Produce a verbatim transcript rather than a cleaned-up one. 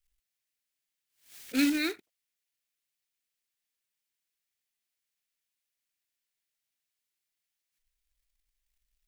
Mmh mh.